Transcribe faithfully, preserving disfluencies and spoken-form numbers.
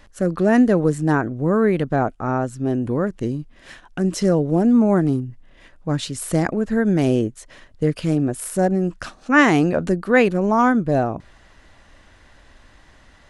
So Glenda was not worried about Ozma and Dorothy until one morning, while she sat with her maids, there came a sudden clang of the great alarm bell.